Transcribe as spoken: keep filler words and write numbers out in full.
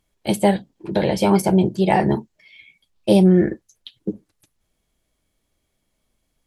esta relación, esta mentira, ¿no? Em,